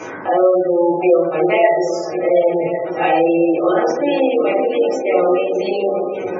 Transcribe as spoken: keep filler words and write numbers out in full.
Um, your finance, and I honestly, my colleagues, they're amazing.